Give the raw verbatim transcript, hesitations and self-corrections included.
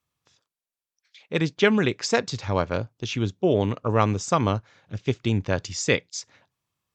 It is generally accepted, however, that she was born around the summer of fifteen thirty-six,